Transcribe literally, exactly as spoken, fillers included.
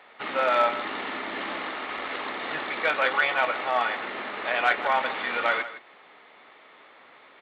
Uh, just because I ran out of time, and I promised you that I would